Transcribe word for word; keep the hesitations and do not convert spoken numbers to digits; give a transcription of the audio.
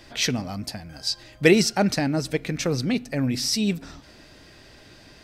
Directional antennas. There is antennas that can transmit and receive